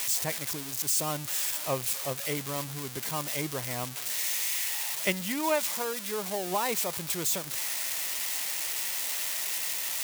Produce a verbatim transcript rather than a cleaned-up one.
technically was the son of, of Abram, who would become Abraham. And you have heard your whole life up into a certain